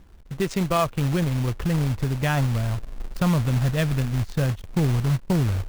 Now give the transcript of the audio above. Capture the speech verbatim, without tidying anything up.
The disembarking women were clinging to the gangway. Some of them had evidently surged forward and fallen.